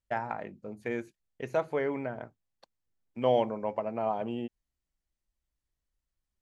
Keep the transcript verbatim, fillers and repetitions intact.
Ya, entonces, esa fue una... No, no, no, para nada. A mí